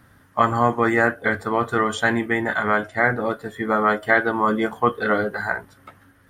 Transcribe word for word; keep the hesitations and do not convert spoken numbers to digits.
آنها باید ارتباط روشنی بین عملکرد عاطفی و عملکرد مالی خود ارائه دهند.